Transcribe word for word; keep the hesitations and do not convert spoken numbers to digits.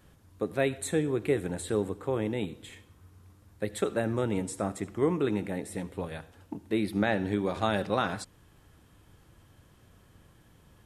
But they too were given a silver coin each. They took their money and started grumbling against the employer, these men who were hired last.